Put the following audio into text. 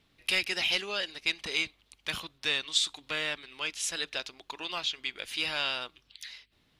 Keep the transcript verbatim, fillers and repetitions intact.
كده كده حلوة انك انت ايه، تاخد نص كوباية من مية السلق بتاعة المكرونة عشان بيبقى فيها